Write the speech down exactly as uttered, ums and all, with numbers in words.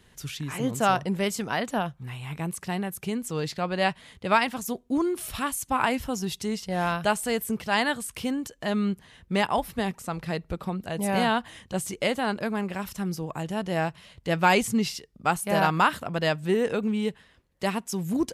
zu schießen. Alter, und so. In welchem Alter? Naja, ganz klein als Kind so. Ich glaube, der, der war einfach so unfassbar eifersüchtig, ja. dass da jetzt ein kleineres Kind ähm, mehr Aufmerksamkeit bekommt als ja. er, dass die Eltern dann irgendwann gerafft haben, so, Alter, der, der weiß nicht, was ja. der da macht, aber der will irgendwie, der hat so Wut